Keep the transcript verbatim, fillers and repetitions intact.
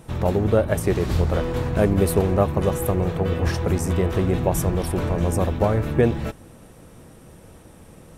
талуы да әсер етіп отыр. Әңгіме соңында Қазақстанның тұңғыш президенті елбасы Нұрсұлтан Назарбаев пен